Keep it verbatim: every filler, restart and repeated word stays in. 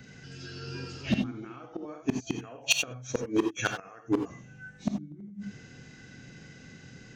Managua ist die Hauptstadt von Nicaragua.